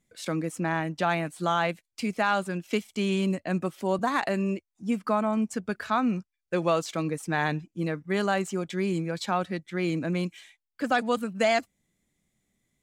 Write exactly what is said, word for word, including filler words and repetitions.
Strongest Man, Giants Live, two thousand fifteen and before that. And you've gone on to become the world's strongest man, you know, realize your dream, your childhood dream. I mean, because I wasn't there